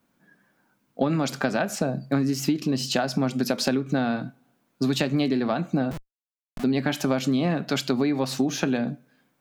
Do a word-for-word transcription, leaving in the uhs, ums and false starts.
Он может казаться, и он действительно сейчас может быть абсолютно звучать нерелевантно, но мне кажется важнее то, что вы его слушали,